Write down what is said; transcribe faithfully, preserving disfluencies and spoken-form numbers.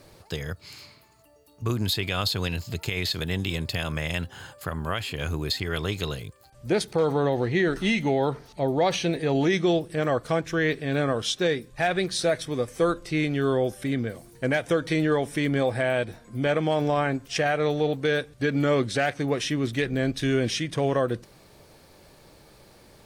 there. Budensig also went into the case of an Indiantown man from Russia who was here illegally. This pervert over here, Igor, a Russian illegal in our country and in our state, having sex with a thirteen-year-old female. And that thirteen-year-old female had met him online, chatted a little bit, didn't know exactly what she was getting into, and she told our detective